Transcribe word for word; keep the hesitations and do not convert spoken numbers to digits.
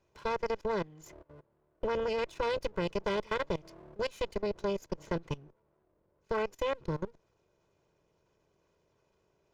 positive ones. When we are trying to break a bad habit, we should replace with something. For example,